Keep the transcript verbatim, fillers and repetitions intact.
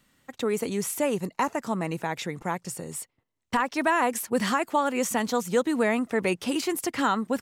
Factories that use safe and ethical manufacturing practices. Pack your bags with high-quality essentials you'll be wearing for vacations to come with